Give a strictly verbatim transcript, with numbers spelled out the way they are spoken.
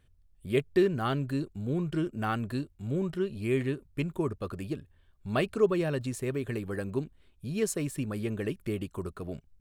எட்டு நான்கு மூன்று நான்கு மூன்று ஏழு பின்கோடு பகுதியில் மைக்ரோபயாலஜி சேவைகளை வழங்கும் இஎஸ்ஐஸி மையங்களைத் தேடிக் கொடுக்கவும்.